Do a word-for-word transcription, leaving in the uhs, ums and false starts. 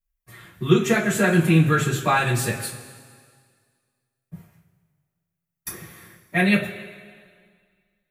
Luke chapter seventeen, verses five and six. And the